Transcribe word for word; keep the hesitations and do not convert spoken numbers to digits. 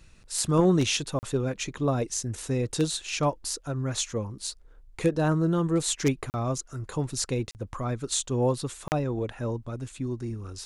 Smolny shut off electric lights in theatres, shops and restaurants, cut down the number of streetcars and confiscated the private stores of firewood held by the fuel dealers.